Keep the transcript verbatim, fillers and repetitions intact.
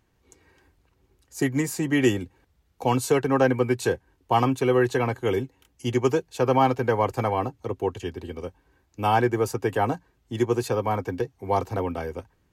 Sydney C B ഡിയിൽ കോൺസേർട്ടിനോടനുബന്ധിച്ച് പണം ചെലവഴിച്ച കണക്കുകളിൽ ഇരുപത് ശതമാനത്തിന്റെ വർധനവാണ് റിപ്പോർട്ട് ചെയ്തിരിക്കുന്നത്. നാല് ദിവസത്തേക്കാണ് ഇരുപത് ശതമാനത്തിന്റെ വർധനവുണ്ടായത്.